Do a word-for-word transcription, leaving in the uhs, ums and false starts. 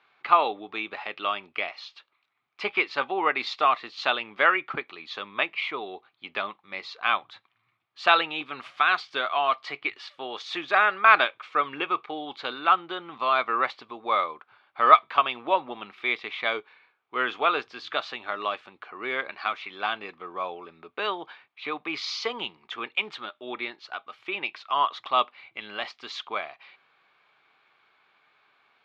Cole will be the headline guest. Tickets have already started selling very quickly, so make sure you don't miss out. Selling even faster are tickets for Suzanne Maddock from Liverpool to London via the rest of the world, her upcoming one-woman theatre show, where as well as discussing her life and career and how she landed the role in the bill, she'll be singing to an intimate audience at the Phoenix Arts Club in Leicester Square.